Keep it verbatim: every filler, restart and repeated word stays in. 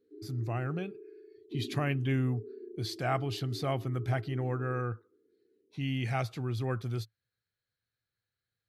environment. He's trying to establish himself in the pecking order. He has to resort to this